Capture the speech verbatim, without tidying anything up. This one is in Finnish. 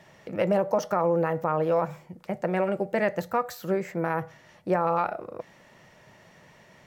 Meillä ei ole koskaan ollut näin paljon, että meillä on niin kuin periaatteessa kaksi ryhmää ja